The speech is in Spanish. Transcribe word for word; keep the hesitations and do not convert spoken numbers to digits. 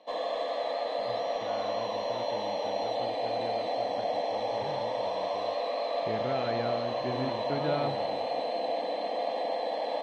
Pues claro, yo creo que Nintendo fue el que abrió la puerta a que todos se vieran por allá. Qué rabia, necesito ya